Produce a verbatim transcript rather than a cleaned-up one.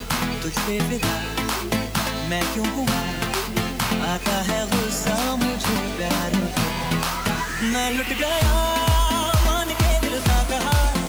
तुझ पे फिदा मैं क्यों हुआ, आता है गुस्सा मुझे प्यार, मैं लुट गया मान के दिल का कहा।